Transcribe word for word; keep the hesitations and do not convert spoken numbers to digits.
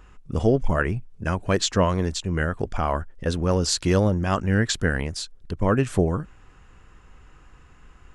The whole party, now quite strong in its numerical power, as well as skill and mountaineer experience, departed for